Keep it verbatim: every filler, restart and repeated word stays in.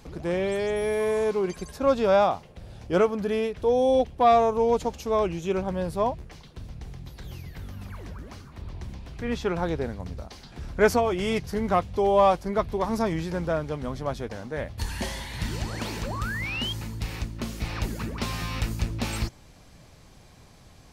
그대로 이렇게 틀어져야 여러분들이 똑바로 척추각을 유지를 하면서 피니쉬를 하게 되는 겁니다. 그래서 이 등 각도와 등 각도가 항상 유지된다는 점 명심하셔야 되는데,